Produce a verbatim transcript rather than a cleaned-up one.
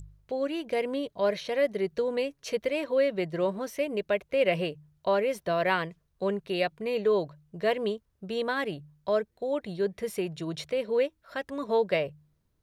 पूरी गर्मी और शरद ऋतु में छितरे हुए विद्रोहों से निपटते रहे, और इस दौरान, उनके अपने लोग, गर्मी, बीमारी, और कूट युद्ध से जूझते हुए ख़त्म हो गए.